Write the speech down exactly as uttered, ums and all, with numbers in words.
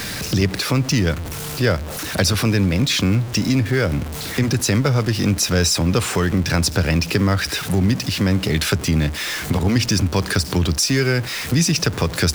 Lebt von dir. Ja, also von den Menschen, die ihn hören. Im Dezember habe ich in zwei Sonderfolgen transparent gemacht, womit ich mein Geld verdiene, warum ich diesen Podcast produziere, wie sich der Podcast